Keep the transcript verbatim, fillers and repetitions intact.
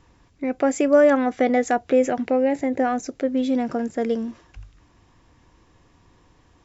where possible young offenders are placed on programme centred on supervision and counselling